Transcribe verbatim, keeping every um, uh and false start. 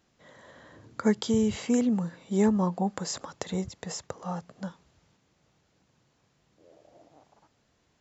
какие фильмы я могу посмотреть бесплатно